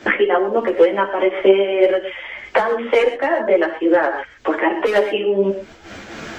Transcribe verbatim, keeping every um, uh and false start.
página uno que pueden aparecer tan cerca de la ciudad, porque antes así un